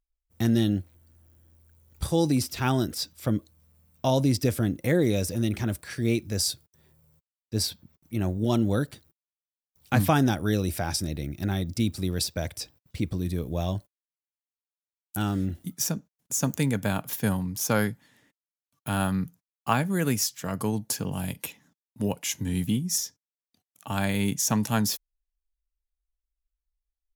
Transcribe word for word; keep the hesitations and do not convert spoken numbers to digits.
and then pull these talents from all these different areas and then kind of create this, this, you know, one work. Mm. I find that really fascinating, and I deeply respect people who do it well. Um, Some, something about film. So, um, I've really struggled to like watch movies. I sometimes